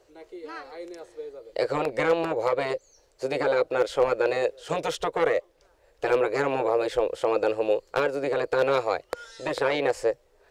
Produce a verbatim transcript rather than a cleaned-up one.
এখন গ্রাম্যভাবে যদি খালি আপনার সমাধানে সন্তুষ্ট করে তাহলে আমরা গ্রাম্যভাবে সমাধান হবো, আর যদি খালি তা না হয় দেশে আইন আছে,